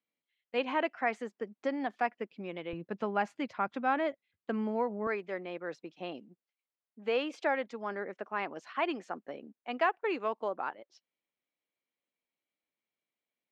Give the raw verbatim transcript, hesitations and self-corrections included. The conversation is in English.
They'd had a crisis that didn't affect the community, but the less they talked about it, the more worried their neighbors became. They started to wonder if the client was hiding something and got pretty vocal about it.